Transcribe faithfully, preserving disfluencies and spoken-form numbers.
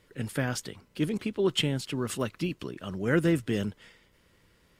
and fasting, giving people a chance to reflect deeply on where they've been